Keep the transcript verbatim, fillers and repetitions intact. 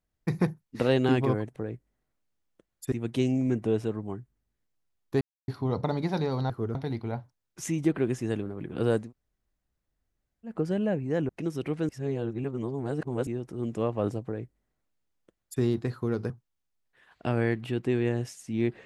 Re nada que Tipo, ver por ahí. sí, Tipo, ¿quién inventó ese rumor? te juro. Para mí que salió de una juro, película. Sí, yo creo que sí salió una película. O sea, tipo, las cosas de la vida, lo que nosotros pensamos y algo que lo que no me hace como así, son todas falsas por ahí. Sí, te juro. Te... A ver, yo te voy a decir.